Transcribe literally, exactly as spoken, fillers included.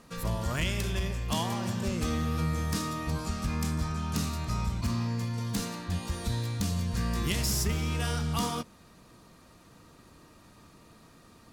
for alle øjne. Jeg ser dig og